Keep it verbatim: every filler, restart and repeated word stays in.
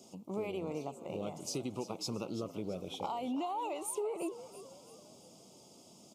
Really, really lovely. Well, yes. See if you brought back some of that lovely weather, shall we? I know, it's really...